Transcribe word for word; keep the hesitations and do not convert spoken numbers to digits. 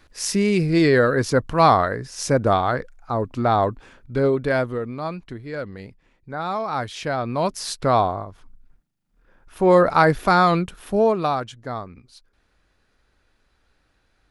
"See, here is a prize," said I, out loud, though there were none to hear me. "Now I shall not starve." For I found four large guns,